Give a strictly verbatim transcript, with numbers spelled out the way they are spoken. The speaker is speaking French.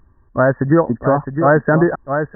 Ouais, c'est dur. Ouais, c'est dur. Ouais, c'est un des. Ouais,